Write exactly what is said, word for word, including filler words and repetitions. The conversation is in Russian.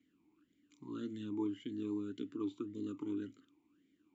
Ладно, я больше делаю, это просто была проверка.